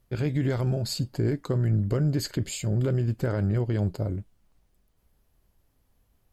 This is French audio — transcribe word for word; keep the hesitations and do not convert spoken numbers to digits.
est régulièrement citée comme une bonne description de la Méditerranée orientale.